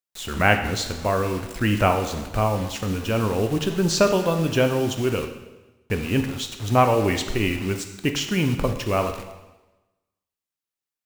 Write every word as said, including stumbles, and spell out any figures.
Sir Magnus had borrowed three thousand pounds from the general, which had been settled on the general's widow, and the interest was not always paid with extreme punctuality.